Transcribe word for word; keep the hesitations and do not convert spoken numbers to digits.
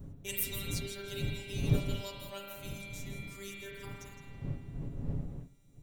Influencers are getting paid a little upfront fee to create their content.